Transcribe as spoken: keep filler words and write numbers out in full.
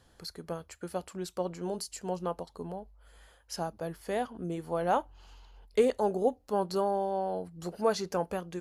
Parce que ben, tu peux faire tout le sport du monde, si tu manges n'importe comment, ça va pas le faire, mais voilà. Et en gros, pendant... Donc moi, j'étais en perte de